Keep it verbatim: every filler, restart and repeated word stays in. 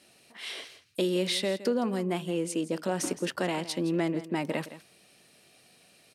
És tudom, hogy nehéz így a klasszikus karácsonyi menüt megre